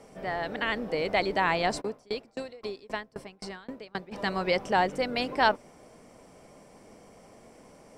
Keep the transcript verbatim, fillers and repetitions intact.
من عندي دالي دعياش بوتيك جولري ايفنت وفانكشن، دايما بيهتموا باطلالتي، ميك اب